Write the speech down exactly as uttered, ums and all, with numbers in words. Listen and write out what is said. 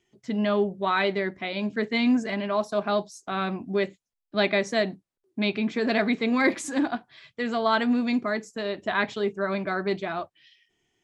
to know why they're paying for things. And it also helps um, with, like I said, making sure that everything works. There's a lot of moving parts to, to actually throwing garbage out.